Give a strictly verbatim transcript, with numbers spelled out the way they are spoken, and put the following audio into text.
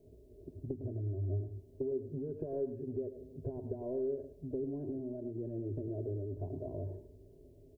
becoming no more. Was your charge get top dollar? They weren't going to let me get anything other than top dollar.